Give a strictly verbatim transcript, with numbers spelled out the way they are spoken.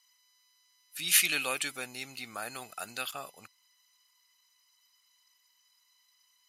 Wie viele Leute übernehmen die Meinung anderer und